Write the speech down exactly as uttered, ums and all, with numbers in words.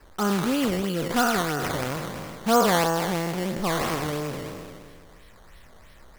Undoing the car held out a hand impulsively.